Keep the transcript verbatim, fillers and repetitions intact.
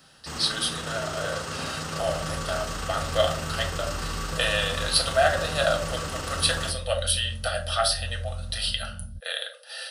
de søskende, øh, og der er mange børn omkring dig. Øh, så du mærker det her potentielle syndrom, at sige, der er et pres hen imod det her.